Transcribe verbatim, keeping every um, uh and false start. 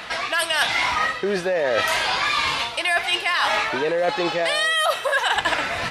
Nunga. Who's there? Interrupting cow. The interrupting cow.